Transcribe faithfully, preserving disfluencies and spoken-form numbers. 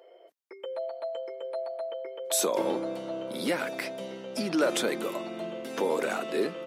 Co, jak i dlaczego? Porady